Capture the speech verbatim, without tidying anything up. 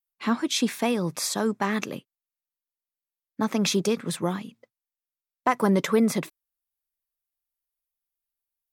How had she failed so badly? Nothing she did was right. Back when the twins had